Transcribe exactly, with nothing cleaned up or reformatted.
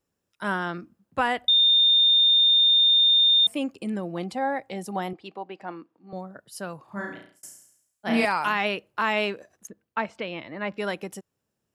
Um, but I think in the winter is when people become more so hermits. Like, yeah. I, I, I stay in, and I feel like it's